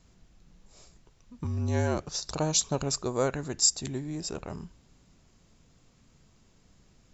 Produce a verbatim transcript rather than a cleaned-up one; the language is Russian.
мне страшно разговаривать с телевизором